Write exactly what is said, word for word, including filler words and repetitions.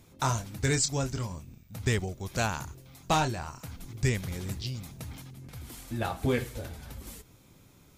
Andrés Gualdrón, de Bogotá. Pala, de Medellín. La Puerta.